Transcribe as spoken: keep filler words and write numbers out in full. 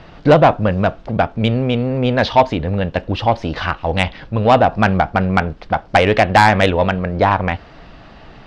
แล้วแบบเหมือนแบบแบบมิ้นมิ้นมิ้นอะชอบสีน้ำเงินแต่กูชอบสีขาวไงมึงว่าแบบมันแบบมันมันแบบไปด้วยกันได้ไหมหรือว่ามันมันยากไหม